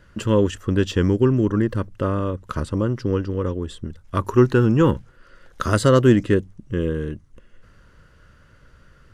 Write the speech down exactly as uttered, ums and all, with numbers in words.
청하고 싶은데 제목을 모르니 답답. 가사만 중얼중얼하고 있습니다. 아, 그럴 때는요. 가사라도 이렇게 예,